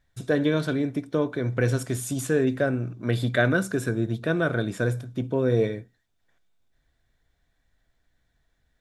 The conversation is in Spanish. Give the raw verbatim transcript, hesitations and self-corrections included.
Si te han llegado a salir en TikTok empresas que sí se dedican, mexicanas, que se dedican a realizar este tipo de...